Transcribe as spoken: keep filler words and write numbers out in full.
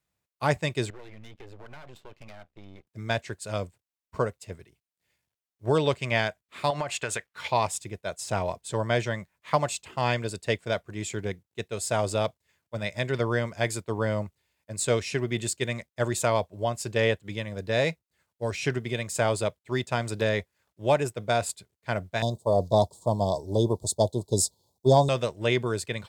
I think is really unique is we're not just looking at the metrics of productivity. We're looking at how much does it cost to get that sow up. So we're measuring how much time does it take for that producer to get those sows up when they enter the room, exit the room. And so should we be just getting every sow up once a day at the beginning of the day? Or should we be getting sows up three times a day? What is the best kind of bang for our buck from a labor perspective? Because we all know that labor is getting